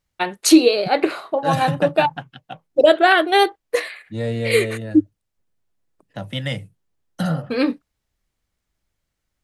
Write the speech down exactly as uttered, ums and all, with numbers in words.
Cie, aduh, omonganku Kak, berat banget. Iya, iya, iya, iya. Tapi nih, Mm-mm.